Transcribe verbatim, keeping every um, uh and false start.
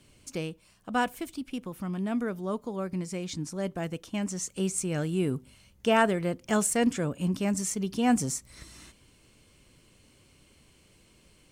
Day, about fifty people from a number of local organizations led by the Kansas A C L U gathered at El Centro in Kansas City, Kansas.